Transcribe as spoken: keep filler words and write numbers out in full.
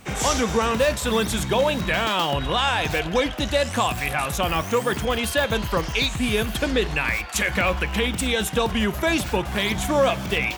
Underground Excellence is going down live at Wake the Dead Coffee House on October twenty-seventh from eight p m to midnight. Check out the K T S W Facebook page for updates.